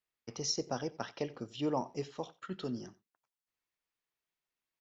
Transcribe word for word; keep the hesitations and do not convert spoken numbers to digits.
été séparés par quelque violent effort pluttonien.